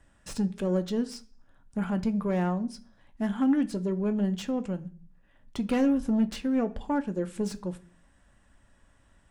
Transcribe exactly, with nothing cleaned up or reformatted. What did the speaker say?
distant villages, their hunting grounds, and hundreds of their women and children, together with the material part of their physical.